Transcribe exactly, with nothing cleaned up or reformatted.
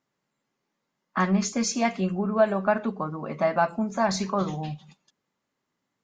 Anestesiak ingurua lokartuko du eta ebakuntza hasiko dugu.